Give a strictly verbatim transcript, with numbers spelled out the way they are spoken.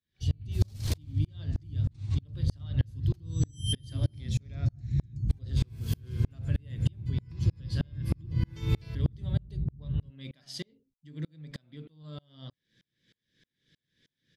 sentido y vivía al día y no pensaba en el futuro, y pensaba que eso era pues eso, pues una pérdida de tiempo, incluso pensar en el futuro. Pero últimamente cuando me casé, yo creo que me cambió toda